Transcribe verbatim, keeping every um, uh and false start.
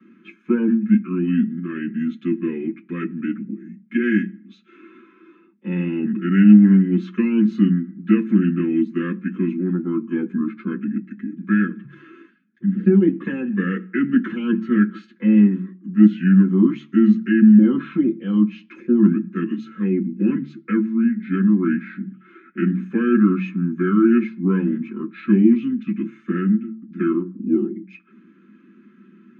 from the early nineties developed by Midway Games. Um, and anyone in Wisconsin definitely knows that because one of our governors tried to get the game banned. Mortal Kombat, in the context of this universe, is a martial arts tournament that is held once every generation, and fighters from various realms are chosen to defend their worlds.